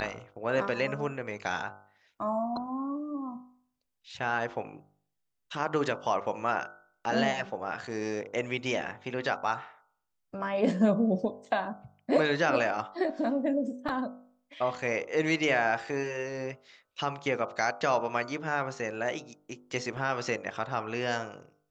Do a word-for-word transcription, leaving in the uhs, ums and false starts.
ช่ผมก็เลอ่ยไปเล่นหุ้นาอเมริกาอ๋อใช่ผมถ้าดูจากพอร์ตผมอ่ะอันแรกผมอืมอ่ะคือ Nvidia พี่รู้จักปะไม่รู้จัก ไม่รู้จักเลยเหรอ ไม่รู้จักโอเค Nvidia คือทำเกี่ยวกับการ์ดจอประมาณยี่สิบห้าเปอร์เซ็นต์และอีกอีกเจ็ดสิบห้าเปอร์เซ็นต์เนี่ยเขาทำเรื่อง